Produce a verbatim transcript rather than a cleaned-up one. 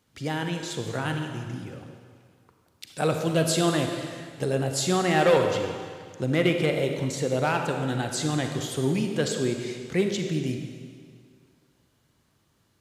piani sovrani di Dio. Dalla fondazione della nazione ad oggi, l'America è considerata una nazione costruita sui principi di